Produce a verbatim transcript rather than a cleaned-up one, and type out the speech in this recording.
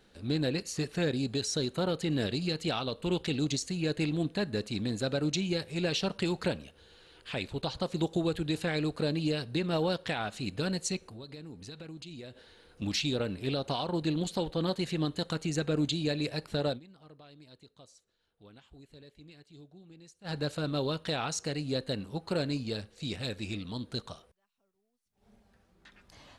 من الاستئثار بالسيطرة النارية على الطرق اللوجستية الممتدة من زاباروجية إلى شرق أوكرانيا، حيث تحتفظ قوة الدفاع الأوكرانية بمواقع في دونيتسك وجنوب زاباروجية، مشيرا إلى تعرض المستوطنات في منطقة زاباروجية لأكثر من أربعمائة قصف ونحو ثلاثمائة هجوم استهدف مواقع عسكرية أوكرانية في هذه المنطقة.